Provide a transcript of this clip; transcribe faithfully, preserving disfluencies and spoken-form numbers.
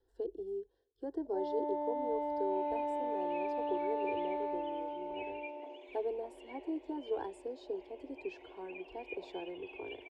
فعی یاد واژه ایگو میفته و بحث معنیت و غرور معمار رو به میون میاره و به نصیحت یکی از رؤسای شرکتی که توش کار میکرد اشاره میکنه.